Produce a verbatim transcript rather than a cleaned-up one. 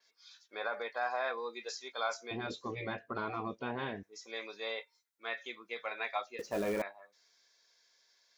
मेरा बेटा है वो भी दसवीं क्लास में है, उसको भी मैथ पढ़ाना होता है, इसलिए मुझे मैथ की बुकें पढ़ना काफी अच्छा लग रहा है।